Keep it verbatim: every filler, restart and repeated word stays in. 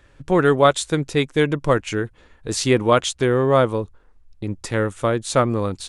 The porter watched them take their departure, as he had watched their arrival, in terrified somnolence.